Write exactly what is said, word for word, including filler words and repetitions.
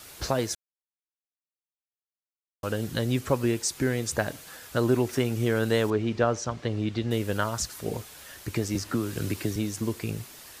place. And, and you've probably experienced that, a little thing here and there where he does something you didn't even ask for because he's good and because he's looking